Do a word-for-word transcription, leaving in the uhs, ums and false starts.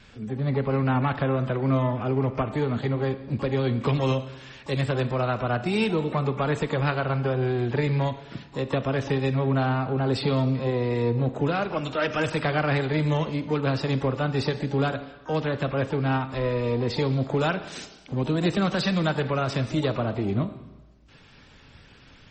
Te tienen que poner una máscara durante algunos, algunos partidos, imagino que es un periodo incómodo en esta temporada para ti. Luego, cuando parece que vas agarrando el ritmo, eh, te aparece de nuevo una, una lesión eh, muscular. Cuando otra vez parece que agarras el ritmo y vuelves a ser importante y ser titular, otra vez te aparece una eh, lesión muscular. Como tú bien dices, no está siendo una temporada sencilla para ti, ¿no?